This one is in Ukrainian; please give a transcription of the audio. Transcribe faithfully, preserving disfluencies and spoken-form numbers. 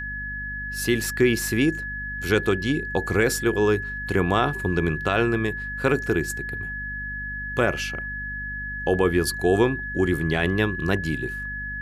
Сільський світ вже тоді окреслювали трьома фундаментальними характеристиками. Перша – обов'язковим урівнянням наділів.